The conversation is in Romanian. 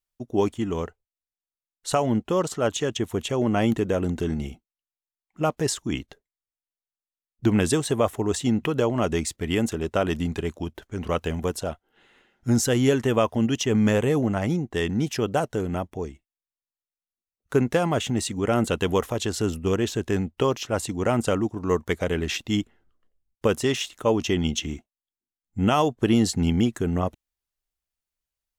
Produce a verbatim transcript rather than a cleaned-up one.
cu ochii lor, s-au întors la ceea ce făceau înainte de a-L întâlni, la pescuit. Dumnezeu se va folosi întotdeauna de experiențele tale din trecut pentru a te învăța, însă El te va conduce mereu înainte, niciodată înapoi. Când teama și nesiguranța te vor face să-ți dorești să te întorci la siguranța lucrurilor pe care le știi, pățești ca ucenicii. N-au prins nimic în noapte.